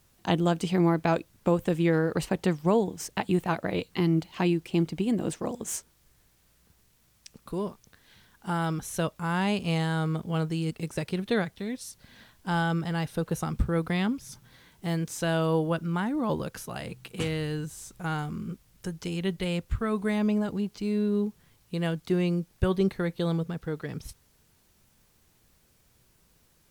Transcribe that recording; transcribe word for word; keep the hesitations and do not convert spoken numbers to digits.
I'd love to hear more about both of your respective roles at Youth Outright and how you came to be in those roles. Cool. Um, so I am one of the executive directors, um, and I focus on programs. And so what my role looks like is um, the day-to-day programming that we do, you know, doing building curriculum with my programs